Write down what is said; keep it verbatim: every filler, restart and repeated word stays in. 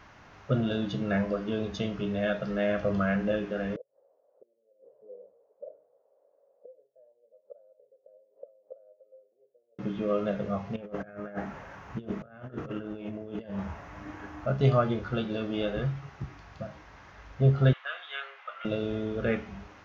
phần lưu chừng nặng của dương trên pin nè tận nèประมาณđây cái đấy visual này ngọc này là dương phá được lười mùi rằng có thể họ dừng click lưu bìa đấy nhưng click tới dương phần lưu red